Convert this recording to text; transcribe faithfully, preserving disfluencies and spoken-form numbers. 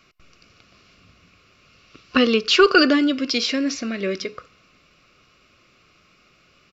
Полечу когда-нибудь еще на самолетик.